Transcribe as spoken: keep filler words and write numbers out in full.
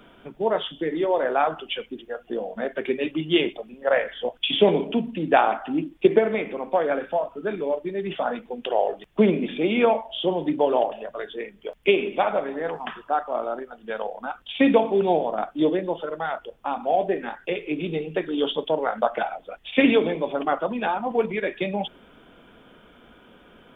ancora superiore all'autocertificazione, perché nel biglietto d'ingresso ci sono tutti i dati che permettono poi alle forze dell'ordine di fare i controlli. Quindi se io sono di Bologna, per esempio, e vado a vedere uno spettacolo all'Arena di Verona, se dopo un'ora io vengo fermato a Modena è evidente che io sto tornando a casa. Se io vengo fermato a Milano vuol dire che non